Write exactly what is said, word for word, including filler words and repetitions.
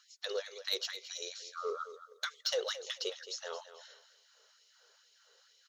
He's been living with H I V for like fifteen years now.